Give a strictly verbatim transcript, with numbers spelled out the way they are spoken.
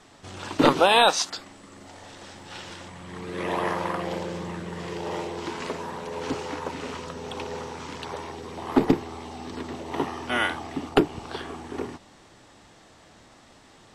Avast!